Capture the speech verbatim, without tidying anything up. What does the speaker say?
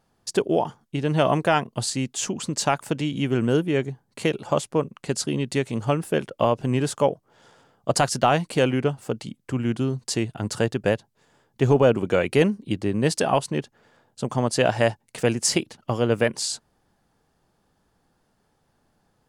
Sidste ord i den her omgang og sige tusind tak, fordi I vil medvirke. Kjeld Hosbund, Katrine Dirking Holmfeldt og Pernille Skov. Og tak til dig, kære lytter, fordi du lyttede til Entré Debat. Det håber jeg, du vil gøre igen i det næste afsnit, som kommer til at have kvalitet og relevans.